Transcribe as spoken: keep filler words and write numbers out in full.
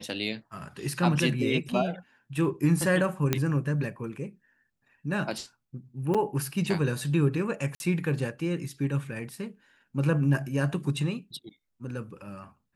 चलिए। हाँ, तो इसका आप मतलब जीत ये गए है इस कि बार। जो इनसाइड ऑफ होरिजन होता है ब्लैक होल के, ना, वो उसकी जो अच्छा। वेलोसिटी होती है वो एक्सीड कर जाती है स्पीड ऑफ लाइट से। मतलब न, या तो कुछ नहीं, जी। मतलब